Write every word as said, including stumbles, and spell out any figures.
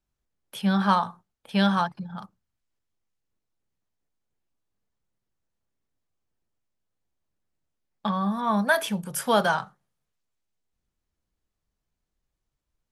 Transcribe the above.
挺好，挺好，挺好。哦，那挺不错的。